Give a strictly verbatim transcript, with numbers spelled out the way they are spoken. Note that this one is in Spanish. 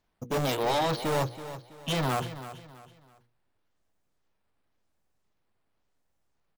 de negocios y demás.